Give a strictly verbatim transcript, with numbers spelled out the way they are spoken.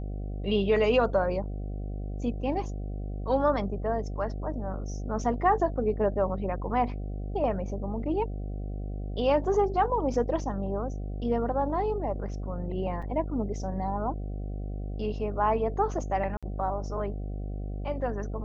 Y yo le digo todavía, si tienes un momentito después, pues nos, nos alcanzas porque creo que vamos a ir a comer. Y ella me dice como que ya. Y entonces llamo a mis otros amigos y de verdad nadie me respondía. Era como que sonaba y dije, vaya, todos estarán ocupados hoy. Entonces como